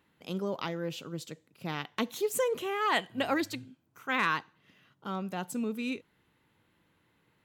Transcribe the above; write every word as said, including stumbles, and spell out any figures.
Anglo-Irish aristocrat. I keep saying cat. No, aristocrat. Um, that's a movie.